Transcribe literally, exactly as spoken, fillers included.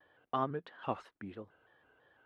Armoured Hospital.